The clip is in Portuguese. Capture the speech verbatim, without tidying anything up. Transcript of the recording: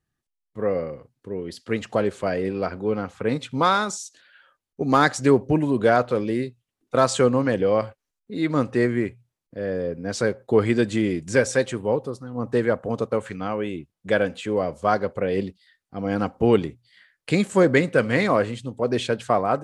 para o Sprint Qualify, ele largou na frente, mas o Max deu o pulo do gato ali, tracionou melhor e manteve é, nessa corrida de dezessete voltas, né, manteve a ponta até o final e garantiu a vaga para ele amanhã na pole. Quem foi bem também, ó, a gente não pode deixar de falar